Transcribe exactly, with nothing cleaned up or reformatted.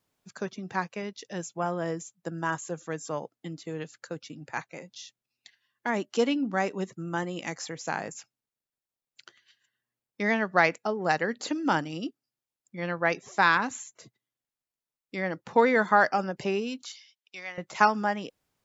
coaching package, as well as the massive result intuitive coaching package. All right, getting right with money exercise. You're going to write a letter to money. You're going to write fast. You're going to pour your heart on the page. You're going to tell money